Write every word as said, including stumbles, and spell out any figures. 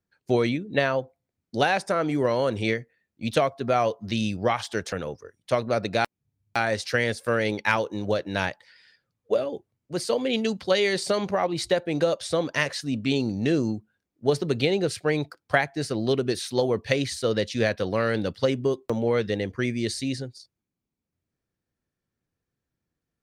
for you. Now, last time you were on here, you talked about the roster turnover. You talked about the guys transferring out and whatnot. Well, with so many new players, some probably stepping up, some actually being new, was the beginning of spring practice a little bit slower pace so that you had to learn the playbook more than in previous seasons?